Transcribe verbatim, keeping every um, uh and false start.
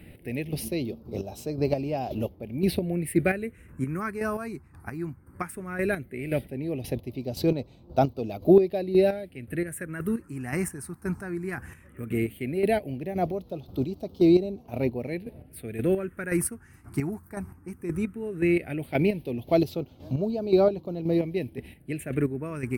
tener los sellos, el A S E C de calidad, los permisos municipales, y no ha quedado ahí. Hay un paso más adelante. Él ha obtenido las certificaciones, tanto la Q de calidad que entrega Cernatur y la S de sustentabilidad, lo que genera un gran aporte a los turistas que vienen a recorrer, sobre todo Valparaíso, que buscan este tipo de alojamientos, los cuales son muy amigables con el medio ambiente. Y él se ha preocupado de que